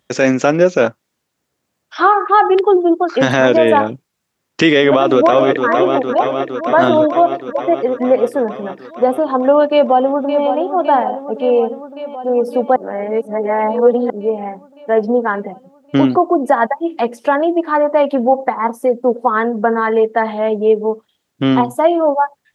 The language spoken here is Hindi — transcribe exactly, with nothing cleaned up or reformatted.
ऐसा इंसान जैसा? हाँ हाँ बिल्कुल बिल्कुल इंसान अरे जैसा। यार ठीक है, एक बात मतलब वो बताओ, एक बात बताओ, बात बताओ, बात बताओ, बस हाँ। उनको जैसे सुनो सुनो जैसे हम लोगों के बॉलीवुड में नहीं होता है कि सुपर ये है रजनीकांत है, हम्म। उसको कुछ ज्यादा ही एक्स्ट्रा नहीं दिखा देता है कि वो पैर से तूफान बना लेता है ये वो, हम्म। ऐसा ही होगा।